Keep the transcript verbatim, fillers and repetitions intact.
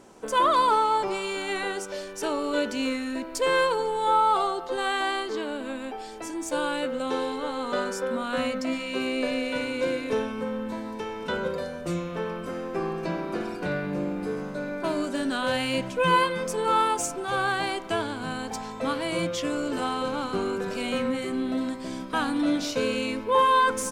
of years, so adieu to all pleasure, since I've lost my dear. Oh, then I dreamt last night that my true love came in, and she walks